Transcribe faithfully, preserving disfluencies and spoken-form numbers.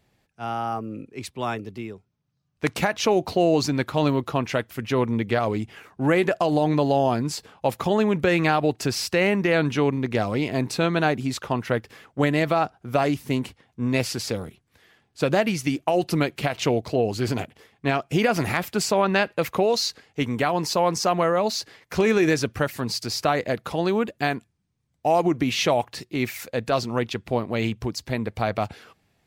um, explained the deal. The catch-all clause in the Collingwood contract for Jordan De Goey read along the lines of Collingwood being able to stand down Jordan De Goey and terminate his contract whenever they think necessary. So that is the ultimate catch-all clause, isn't it? Now, he doesn't have to sign that, of course. He can go and sign somewhere else. Clearly, there's a preference to stay at Collingwood, and I would be shocked if it doesn't reach a point where he puts pen to paper